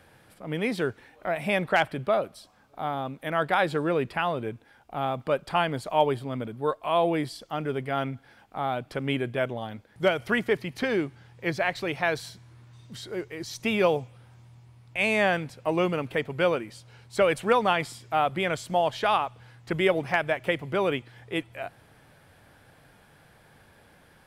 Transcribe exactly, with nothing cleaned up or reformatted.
I mean, these are handcrafted boats, um, and our guys are really talented, uh, but time is always limited. We're always under the gun uh, to meet a deadline. The three fifty-two is actually has steel and aluminum capabilities. So it's real nice uh, being a small shop to be able to have that capability. It, uh,